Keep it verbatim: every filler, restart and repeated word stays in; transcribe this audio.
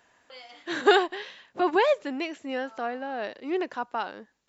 but where is the next nearest toilet you mean the carpark